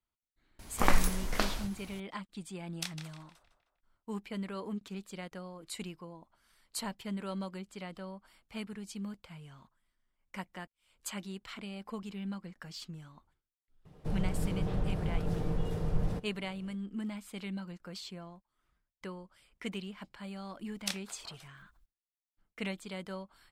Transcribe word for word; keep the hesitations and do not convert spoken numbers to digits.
사람이 그 형제를 아끼지 아니하며 우편으로 움킬지라도 줄이고 좌편으로 먹을지라도 배부르지 못하여 각각 자기 팔의 고기를 먹을 것이며 므낫세는 에브라임을, 에브라임은 므낫세를 먹을 것이요 또 그들이 합하여 유다를 치리라. 그럴지라도